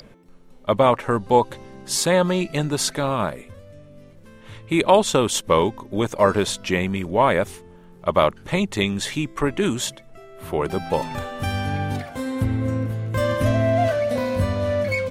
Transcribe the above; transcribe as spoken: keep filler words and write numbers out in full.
about her book Sammy in the Sky. He also spoke with artist Jamie Wyeth about paintings he produced for the book.